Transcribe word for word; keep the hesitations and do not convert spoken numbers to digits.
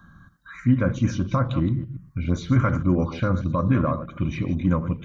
Chwila ciszy takiej, że słychać było chrzęst badyla, który się uginał pod